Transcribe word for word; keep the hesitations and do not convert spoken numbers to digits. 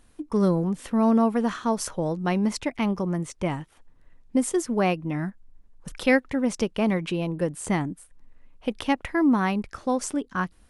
gloom thrown over the household by Mister Engelman's death, Missus Wagner, with characteristic energy and good sense, had kept her mind closely occupied